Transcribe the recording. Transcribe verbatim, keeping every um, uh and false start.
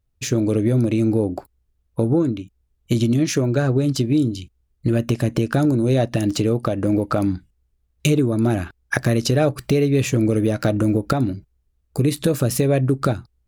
ebishongoro by'omuringo ogu. Obundi egi niyo nshonga ahabw'enki bingi nibateekateeka ngu niwe yatandikireho kadongo kamu. Eri wamara akarekera aho kuteera ebyeshongoro bya kadongo kamu, Christopher Sebaduka